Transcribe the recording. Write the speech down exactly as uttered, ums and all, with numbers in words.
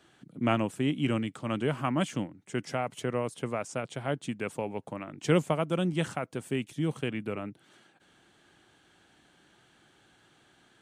منافع ایرانی کانادایی همشون، چه چپ چه راست چه وسط چه هر چی دفاع بکنن؟ چرا فقط دارن یه خط فکری و خیلی دارن